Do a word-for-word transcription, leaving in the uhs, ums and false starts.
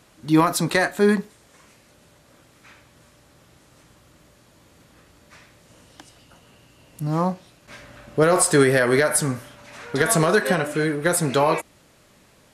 Do you want some cat food? No? What else do we have? We got some we got some other kind of food. We got some dog